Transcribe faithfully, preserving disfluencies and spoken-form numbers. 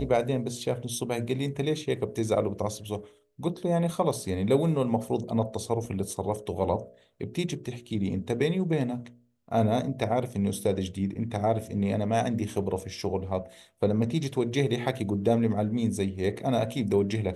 بعدين بس شافني الصبح قال لي انت ليش هيك بتزعل وبتعصب صح؟ قلت له يعني خلص، يعني لو انه المفروض انا التصرف اللي تصرفته غلط، بتيجي بتحكي لي انت بيني وبينك، انا انت عارف اني استاذ جديد، انت عارف اني انا ما عندي خبرة في الشغل هذا، فلما تيجي توجه لي حكي قدام المعلمين زي هيك، انا اكيد بدي اوجه لك